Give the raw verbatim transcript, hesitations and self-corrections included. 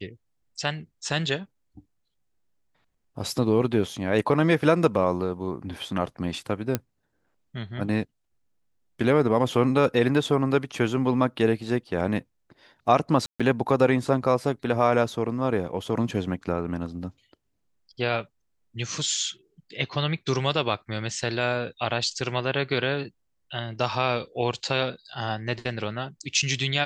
ki. Sen sence? Aslında doğru diyorsun ya. Ekonomiye falan da bağlı bu nüfusun artma işi tabii de. Hı hı. Hani bilemedim ama sonunda elinde sonunda bir çözüm bulmak gerekecek ya. Hani artmasa bile bu kadar insan kalsak bile hala sorun var ya. O sorunu çözmek lazım en azından. Ya nüfus ekonomik duruma da bakmıyor. Mesela araştırmalara göre e, daha orta, e, ne denir ona? Üçüncü dünya